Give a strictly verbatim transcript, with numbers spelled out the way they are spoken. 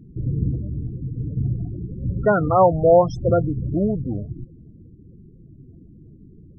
O canal mostra de tudo.